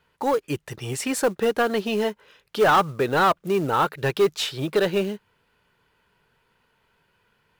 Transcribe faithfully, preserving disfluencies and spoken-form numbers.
को इतनी सी सभ्यता नहीं है कि आप बिना अपनी नाक ढके छींक रहे हैं।